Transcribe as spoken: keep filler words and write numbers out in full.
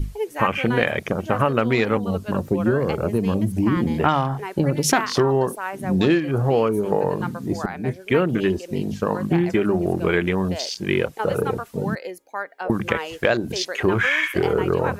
Kanske det, kanske handlar mer om att man får göra det man vill. Ja, det är sant. Så nu har jag liksom mycket undervisning som teolog och religionsvetare, olika kvällskurser och